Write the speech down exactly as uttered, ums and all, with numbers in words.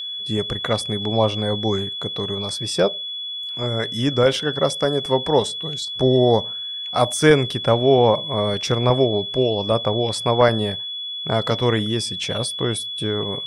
те прекрасные бумажные обои, которые у нас висят. И дальше как раз станет вопрос, то есть по оценке того чернового пола, да, того основания, который есть сейчас, то есть